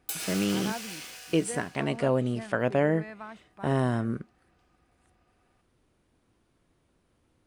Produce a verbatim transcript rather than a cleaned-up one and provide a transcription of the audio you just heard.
for me, it's not going to go any further. Um,